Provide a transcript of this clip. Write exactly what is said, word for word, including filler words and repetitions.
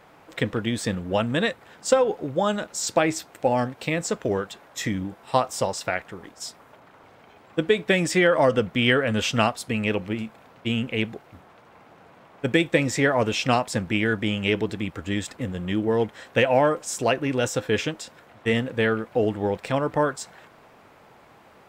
can produce in one minute, so one spice farm can support two hot sauce factories. The big things here are the beer and the schnapps being able to be being able The big things here are the schnapps and beer being able to be produced in the New World. They are slightly less efficient than their Old World counterparts,